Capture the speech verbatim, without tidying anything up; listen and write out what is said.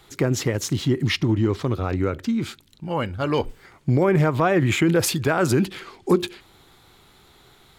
Ganz herzlich hier im Studio von Radioaktiv. Moin, hallo. Moin, Herr Weil, wie schön, dass Sie da sind. Und